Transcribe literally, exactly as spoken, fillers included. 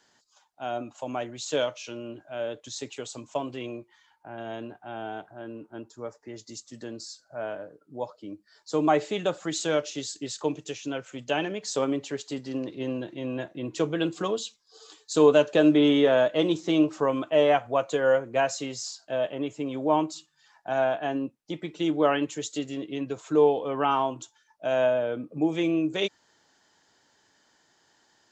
um, for my research and uh, to secure some funding and, uh, and, and to have PhD students uh, working. So my field of research is, is computational fluid dynamics. So I'm interested in, in, in, in turbulent flows. So that can be uh, anything from air, water, gases, uh, anything you want. Uh, and typically we're interested in, in the flow around uh, moving vehicles.